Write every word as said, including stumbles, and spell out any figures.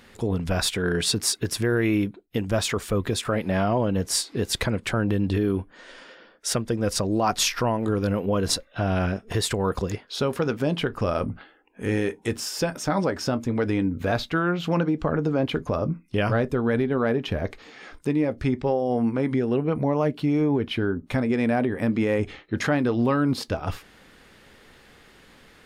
investors. It's it's very investor focused right now, and it's it's kind of turned into something that's a lot stronger than it was uh, historically. So for the venture club, it, it sounds like something where the investors want to be part of the venture club. Yeah. Right? They're ready to write a check. Then you have people maybe a little bit more like you, which you're kind of getting out of your M B A. You're trying to learn stuff.